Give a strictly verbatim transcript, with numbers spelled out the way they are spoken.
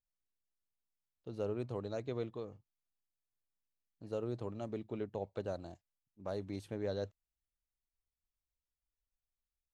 तो ज़रूरी थोड़ी ना कि बिल्कुल, ज़रूरी थोड़ी ना बिल्कुल ही टॉप पे जाना है। भाई बीच में भी आ जाए।